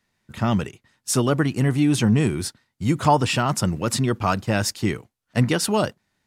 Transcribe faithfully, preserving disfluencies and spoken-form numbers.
Comedy, celebrity interviews, or news, you call the shots on what's in your podcast queue. And guess what?